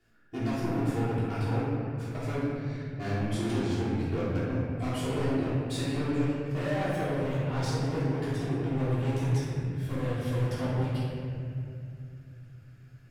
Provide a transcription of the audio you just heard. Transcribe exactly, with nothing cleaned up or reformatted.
Nothing will forward at all, I think. Um, so we just hope we can do it a bit more. Absolutely. Yep. Same here, John. Uh, I felt like a massive hypocrite to have been relegated for the for the top league.